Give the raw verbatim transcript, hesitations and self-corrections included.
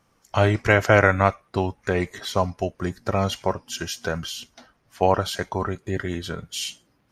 I prefer not to take some public transport systems, for security reasons.